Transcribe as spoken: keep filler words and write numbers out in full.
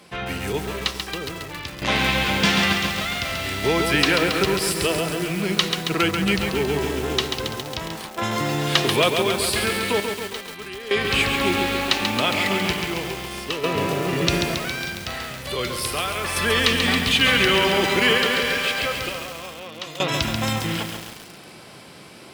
Бьется мелодия хрустальных родников, водой цветов в речку нашу льется. Вдоль зарослей черемух речка